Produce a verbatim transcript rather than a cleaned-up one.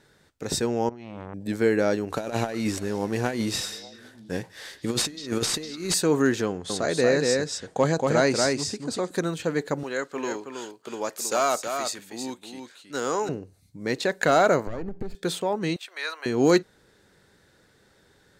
pra ser um homem de verdade, um cara raiz, né? Um homem raiz, né? E você, você é isso, ô Virgão, sai, sai dessa, dessa, corre, corre atrás, atrás, não fica não só fica... querendo chavecar a mulher pelo, pelo, pelo WhatsApp, pelo WhatsApp Facebook. Facebook, não, mete a cara, vai no pessoalmente mesmo, oi.